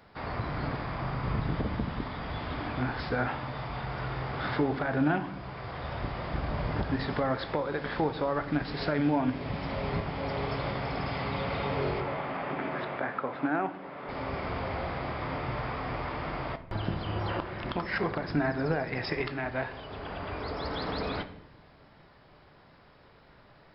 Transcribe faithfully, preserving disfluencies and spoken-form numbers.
That's uh, fourth adder now. This is where I spotted it before, so I reckon that's the same one. Let's back off now. Not sure if that's an adder there. Yes, it is an adder.